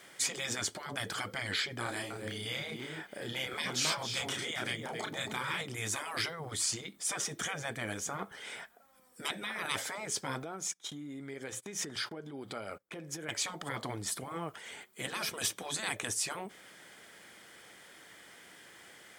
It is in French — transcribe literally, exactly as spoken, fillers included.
aussi les espoirs d'être repêchés dans la N B A. Les matchs sont décrits avec beaucoup de détails, les enjeux aussi. Ça, c'est très intéressant. Maintenant, à la fin, cependant, ce qui m'est resté, c'est le choix de l'auteur. Quelle direction prend ton histoire? Et là, je me suis posé la question...